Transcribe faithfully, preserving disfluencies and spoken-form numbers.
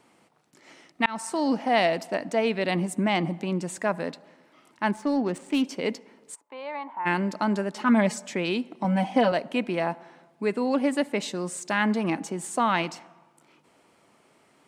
Now Saul heard that David and his men had been discovered, and Saul was seated, spear in hand, under the tamarisk tree on the hill at Gibeah, with all his officials standing at his side.